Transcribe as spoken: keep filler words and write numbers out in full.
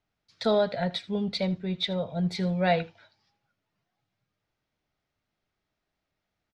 Stored at room temperature until ripe.